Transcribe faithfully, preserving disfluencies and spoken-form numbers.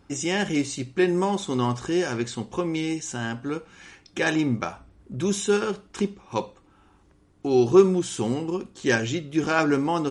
Le Parisien réussit pleinement son entrée avec son premier simple Kalimba, douceur trip-hop, au remous sombre qui agite durablement notre